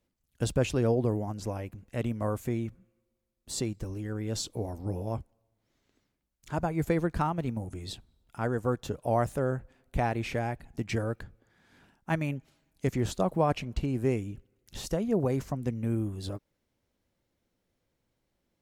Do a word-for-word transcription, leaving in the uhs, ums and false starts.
especially older ones like Eddie Murphy, see Delirious or Raw. How about your favorite comedy movies? I revert to Arthur, Caddyshack, The Jerk. I mean, if you're stuck watching T V, stay away from the news.